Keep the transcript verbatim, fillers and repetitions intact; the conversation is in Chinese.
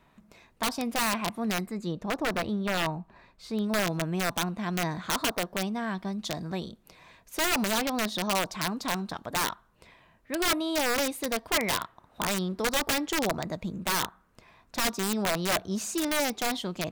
到现在还不能自己妥妥的应用，是因为我们没有帮他们好好的归纳跟整理，所以我们要用的时候常常找不到。如果你有类似的困扰，欢迎多多关注我们的频道。超级英文也有一系列专属给